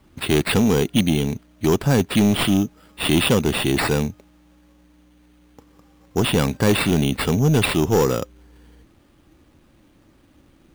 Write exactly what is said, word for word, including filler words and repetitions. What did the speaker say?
且成为一名犹太经师学校的学生。我想该是你成婚的时候了。